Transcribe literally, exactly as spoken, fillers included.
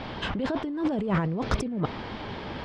بغض النظر عن وقت مميز.